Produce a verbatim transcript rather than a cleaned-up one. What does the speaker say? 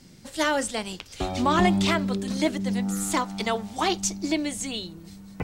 Flowers, Lenny. Marlon Campbell delivered them himself in a white limousine.